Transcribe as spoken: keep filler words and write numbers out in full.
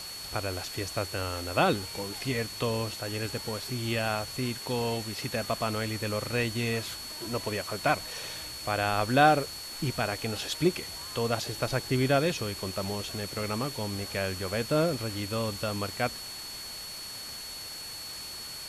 para las fiestas de Nadal, conciertos, talleres de poesía, circo, visita de Papá Noel y de los Reyes, no podía faltar. Para hablar y para que nos explique todas estas actividades, hoy contamos en el programa con Miquel Llobeta, regidor de Mercat